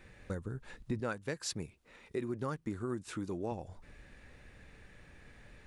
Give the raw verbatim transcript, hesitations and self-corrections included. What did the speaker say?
however, did not vex me. It would not be heard through the wall.